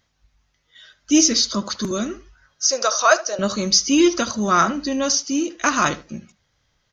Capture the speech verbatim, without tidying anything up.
Diese Strukturen sind auch heute noch im Stil der Yuan-Dynastie erhalten.